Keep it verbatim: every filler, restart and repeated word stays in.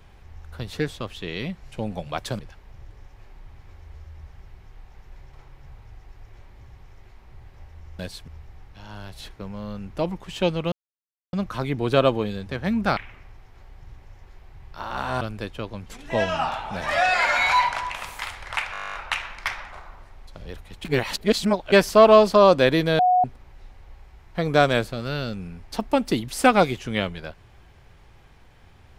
큰 실수 없이 좋은 공 맞춰냅니다. 냈습니다. 아, 지금은 더블 쿠션으로는 각이 모자라 보이는데 횡단. 아, 그런데 조금 두꺼운. 네. 자, 이렇게 쭉 썰어서 내리는 횡단에서는 첫 번째 입사각이 중요합니다.